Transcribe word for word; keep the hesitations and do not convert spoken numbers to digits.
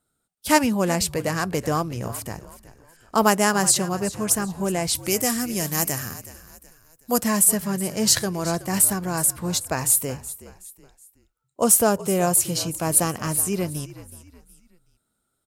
کمی هلش بدهم به دام می افتد. آمدم از شما بپرسم هلش بدهم یا ندهم. متاسفانه عشق مراد دستم را از پشت بسته. استاد دراز کشید و زن از زیر نیم